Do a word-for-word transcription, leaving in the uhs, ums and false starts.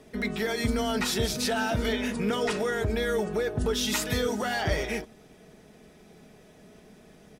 Baby girl, you know I'm just jiving. Nowhere near a whip, but she still riding.